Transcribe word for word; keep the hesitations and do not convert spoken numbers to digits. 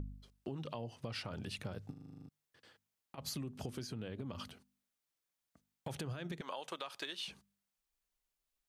und auch Wahrscheinlichkeiten. Absolut professionell gemacht. Auf dem Heimweg im Auto dachte ich,